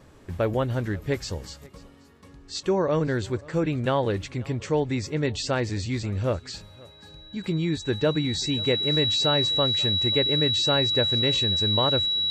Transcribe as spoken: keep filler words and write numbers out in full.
by one hundred pixels. Store owners with coding knowledge can control these image sizes using hooks. You can use the W C Get Image Size function to get image size definitions and modify